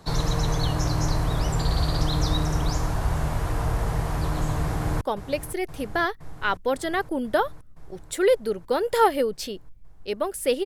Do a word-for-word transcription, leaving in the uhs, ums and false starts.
କମ୍ପ୍ଲେକ୍ସରେ ଥିବା ଆବର୍ଜନା କୁଣ୍ଡ ଉଛୁଳି ଦୁର୍ଗନ୍ଧ ହେଉଛି ଏବଂ ସେହି